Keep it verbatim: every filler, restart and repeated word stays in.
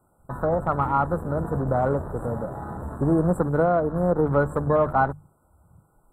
V sama A tuh sebenarnya bisa dibalik gitu. Jadi ini sebenarnya ini reversible kan.